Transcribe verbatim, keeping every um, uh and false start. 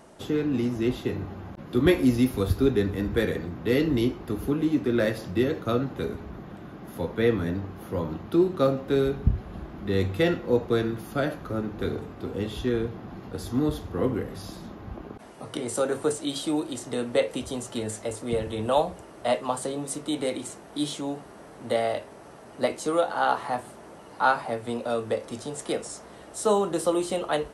Socialization. To make easy for student and parent, they need to fully utilize their counter. For payment from two counter, they can open five counter to ensure a smooth progress. Okay, so the first issue is the bad teaching skills. As we already know, at Masa University there is issue that lecturer are have are having a bad teaching skills. So the solution on